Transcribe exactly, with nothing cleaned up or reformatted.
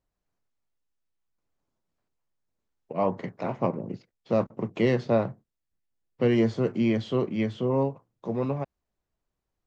Wow, qué estafa, marica. O sea, ¿por qué? O sea, pero y eso, y eso, y eso, ¿cómo nos